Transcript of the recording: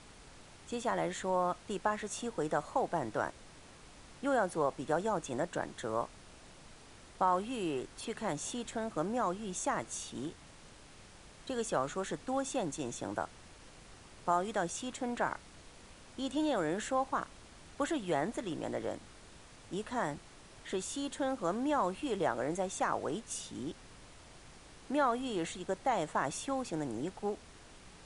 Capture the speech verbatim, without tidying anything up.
接下来说第八十七回的后半段，又要做比较要紧的转折。宝玉去看惜春和妙玉下棋，这个小说是多线进行的。宝玉到惜春这儿，一听见有人说话，不是园子里面的人，一看是惜春和妙玉两个人在下围棋。妙玉是一个带发修行的尼姑，